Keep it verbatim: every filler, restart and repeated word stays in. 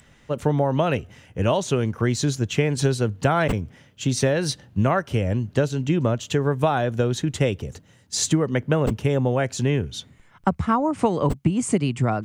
for more money. It also increases the chances of dying. She says Narcan doesn't do much to revive those who take it. Stuart McMillan, K M O X News. A powerful obesity drug